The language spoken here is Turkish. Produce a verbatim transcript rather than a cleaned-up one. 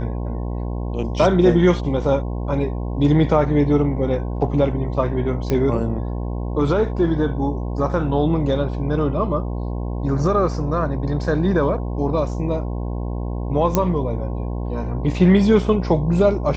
Yani ben bile biliyorsun mesela hani bilimi takip ediyorum, böyle popüler bilimi takip ediyorum, seviyorum. Aynen. Özellikle bir de bu zaten Nolan'ın genel filmleri öyle ama Yıldızlar Arası'nda hani bilimselliği de var. Orada aslında muazzam bir olay bence. Yani bir film izliyorsun, çok güzel,